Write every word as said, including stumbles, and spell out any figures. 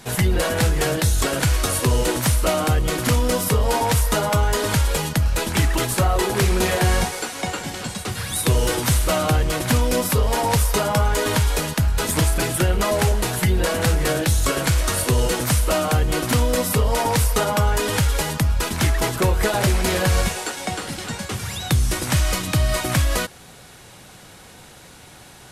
chwilę jeszcze. Zostań tu, zostań i pocałuj mnie. Zostań tu, zostań, zostań ze mną chwilę jeszcze. Zostań tu, zostań i pokochaj mnie.